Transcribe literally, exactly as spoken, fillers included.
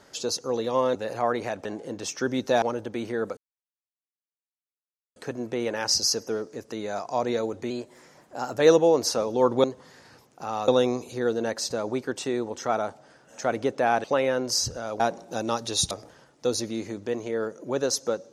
just early on that already had been in distribute that wanted to be here but couldn't be, and asked us if the if the uh, audio would be uh, available. And so, Lord willing, uh, willing here in the next uh, week or two, we'll try to try to get that plans. Uh, uh, not just uh, those of you who've been here with us, but